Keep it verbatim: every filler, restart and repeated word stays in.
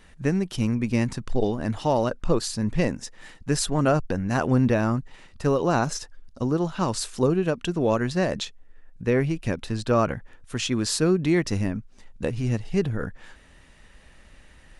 Then the king began to pull and haul at posts and pins, this one up and that one down, till at last a little house floated up to the water's edge. There he kept his daughter, for she was so dear to him that he had hid her